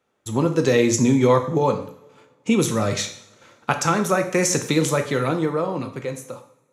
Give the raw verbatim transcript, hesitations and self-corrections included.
It was one of the days New York won. He was right. At times like this, it feels like you're on your own up against the